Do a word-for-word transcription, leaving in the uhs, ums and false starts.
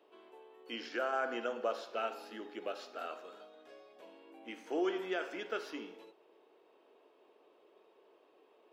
E já me não bastasse o que bastava, e foi-lhe a vida assim.